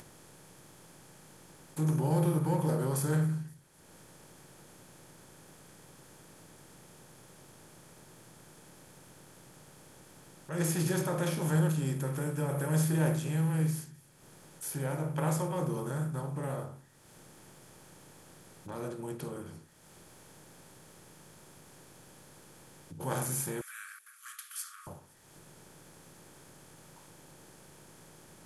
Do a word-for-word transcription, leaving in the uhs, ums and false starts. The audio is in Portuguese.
Tudo bom, tudo bom, Cleber? E você? Mas esses dias tá até chovendo aqui, tá até, deu até uma esfriadinha, mas esfriada pra Salvador, né? Não pra nada de muito. Quase sempre.